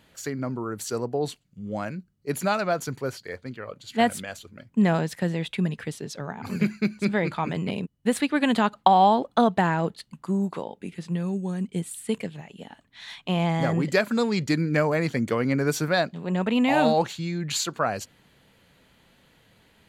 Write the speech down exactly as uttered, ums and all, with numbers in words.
same number of syllables. One. It's not about simplicity. I think you're all just trying That's, to mess with me. No, it's because there's too many Chris's around. It's a very common name. This week, we're going to talk all about Google because no one is sick of that yet. And no, we definitely didn't know anything going into this event. Nobody knew. All huge surprise.